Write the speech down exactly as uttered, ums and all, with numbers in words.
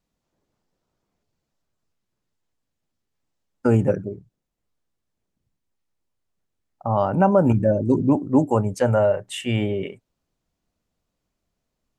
对的，对。呃，那么你的，如如如果你真的去